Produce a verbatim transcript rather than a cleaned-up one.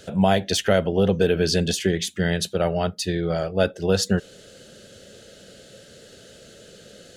Mike describe a little bit of his industry experience, but I want to uh, let the listeners